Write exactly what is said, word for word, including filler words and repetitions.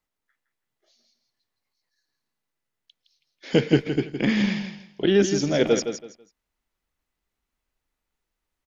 Oye, sí es una grasa.